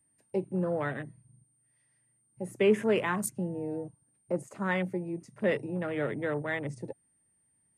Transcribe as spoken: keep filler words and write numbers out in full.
ignore. It's basically asking you, it's time for you to put, you know, your your awareness to